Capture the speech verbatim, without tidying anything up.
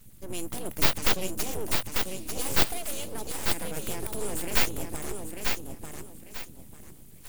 lo que estás leyendo, estás leyendo, no para bloquear tu nombre, sino para nombre, sino para nombre.